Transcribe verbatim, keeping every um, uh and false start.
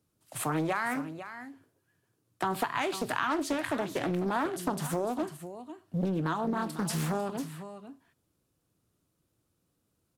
voor een jaar, voor een jaar dan vereist het aanzeggen dat je een maand van tevoren, minimaal een maand van tevoren,